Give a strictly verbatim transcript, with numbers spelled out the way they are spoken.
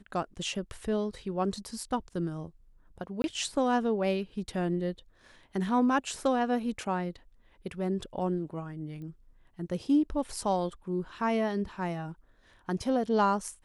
had got the ship filled, he wanted to stop the mill. But whichsoever way he turned it, and how much soever he tried, it went on grinding, and the heap of salt grew higher and higher, until at last